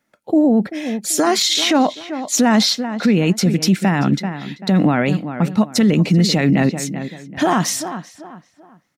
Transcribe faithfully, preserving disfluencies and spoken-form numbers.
org slash shop slash creativity found. Don't worry, I've popped a link in the show notes. Plus,